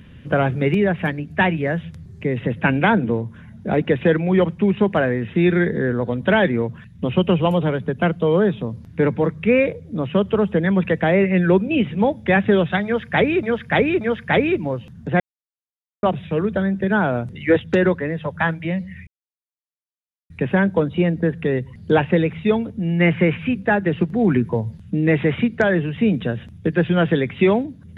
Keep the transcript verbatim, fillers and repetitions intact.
Las medidas sanitarias que se están dando, hay que ser muy obtuso para decir eh, lo contrario. Nosotros vamos a respetar todo eso. Pero ¿por qué nosotros tenemos que caer en lo mismo que hace dos años caímos, caímos, caímos? O sea, no absolutamente nada. Yo espero que en eso cambien, que sean conscientes que la selección necesita de su público, necesita de sus hinchas. Esta es una selección